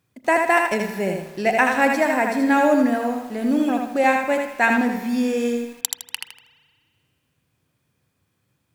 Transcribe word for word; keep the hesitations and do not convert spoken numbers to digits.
Tata eve le ahadzi ahadzi na wo nɔewo le nuŋlɔkpea ƒe tame vie.